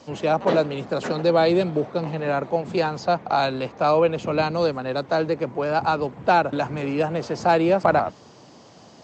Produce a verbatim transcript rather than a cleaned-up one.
anunciadas por la administración de Biden buscan generar confianza al Estado venezolano de manera tal de que pueda adoptar las medidas necesarias para